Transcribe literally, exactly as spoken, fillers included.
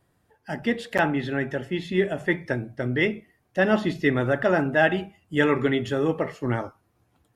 Aquests canvis en la interfície afecten, també, tant al sistema de calendari i a l'organitzador personal.